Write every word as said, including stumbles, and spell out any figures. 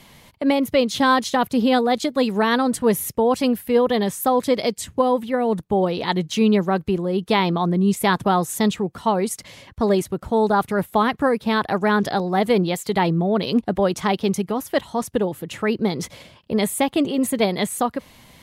A man's been charged after he allegedly ran onto a sporting field and assaulted a twelve-year-old boy at a junior rugby league game on the New South Wales Central Coast. Police were called after a fight broke out around eleven yesterday morning. A boy taken to Gosford Hospital for treatment. In a second incident, a soccer...